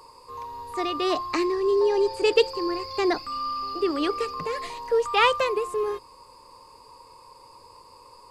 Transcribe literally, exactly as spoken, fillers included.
それであのお人形に連れてきてもらったの。でもよかった、こうして会えたんですもん。